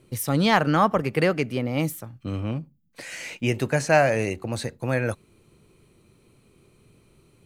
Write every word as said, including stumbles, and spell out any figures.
soñar, ¿no? Porque creo que tiene eso. Uh-huh. ¿Y en tu casa, eh, cómo, se, cómo eran los